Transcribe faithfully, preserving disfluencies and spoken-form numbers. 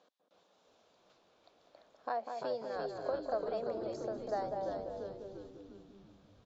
афина сколько времени в создании